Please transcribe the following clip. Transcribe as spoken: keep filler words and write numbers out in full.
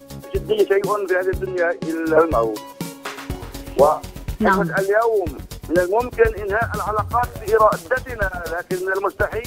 مش الدنيا شيء في هذه الدنيا إلا الموت. نعم. اليوم من الممكن إنهاء العلاقات بإرادتنا، لكن من المستحيل